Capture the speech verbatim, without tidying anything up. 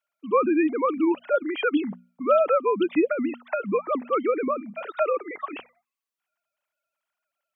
والدین ما دوست‌تر می‌شویم و روابطی عمیق‌تر با همسایانمان برقرار می‌کنیم.